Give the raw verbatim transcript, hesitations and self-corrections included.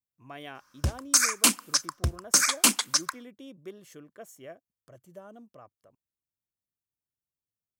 मया इदानीमेव त्रुटिपूर्णस्य utility bill शुल्कस्य प्रतिदानं प्राप्तम्।